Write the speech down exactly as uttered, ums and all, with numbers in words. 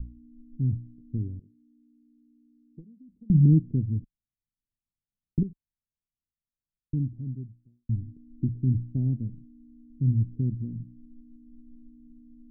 Oh, Lord. What are we to make of this? What is the intended bond between father and their children?